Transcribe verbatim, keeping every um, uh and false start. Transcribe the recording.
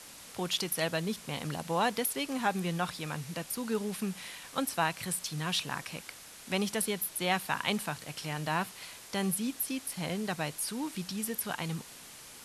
Brot steht selber nicht mehr im Labor, deswegen haben wir noch jemanden dazu gerufen, und zwar Christina Schlagheck. Wenn ich das jetzt sehr vereinfacht erklären darf, dann sieht sie Zellen dabei zu, wie diese zu einem